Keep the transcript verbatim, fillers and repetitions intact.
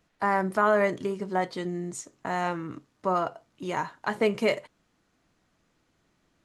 Um, Valorant, League of Legends. Um, but yeah, I think it